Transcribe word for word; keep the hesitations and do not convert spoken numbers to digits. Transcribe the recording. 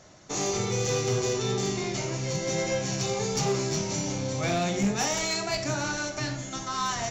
Well, you may wake up in the night